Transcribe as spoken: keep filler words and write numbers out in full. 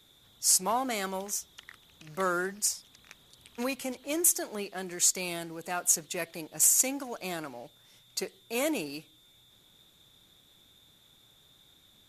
small mammals, birds. We can instantly understand without subjecting a single animal to any